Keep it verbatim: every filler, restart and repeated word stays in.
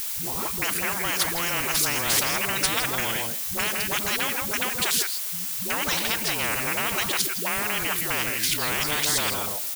You're only hinting at it, not like just throwing it in your face, right?